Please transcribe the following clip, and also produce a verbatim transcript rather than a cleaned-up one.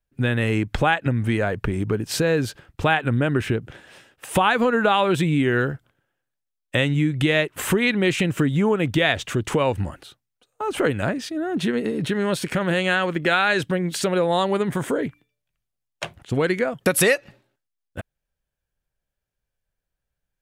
than a platinum V I P, but it says platinum membership. five hundred dollars a year, and you get free admission for you and a guest for twelve months. Well, that's very nice. You know, Jimmy Jimmy wants to come hang out with the guys, bring somebody along with him for free. It's the way to go. That's it?